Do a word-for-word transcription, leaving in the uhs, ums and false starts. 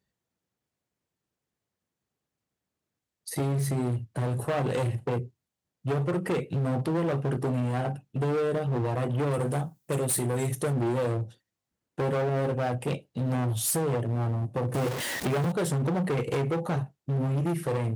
Sí, sí, tal cual. Este, yo porque no tuve la oportunidad de ver a jugar a Jordan, pero sí lo he visto en videos. Pero la verdad que no sé, hermano, porque digamos que son como que épocas muy diferentes.